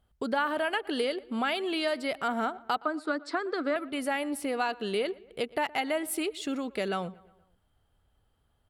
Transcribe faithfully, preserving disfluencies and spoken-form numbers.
उदाहरणक लेल मानि लिअ जे अहाँ अपन स्वच्छन्द वेब डिजाइन सेवाक लेल एकटा एल एल सी शुरू कयलहुँ।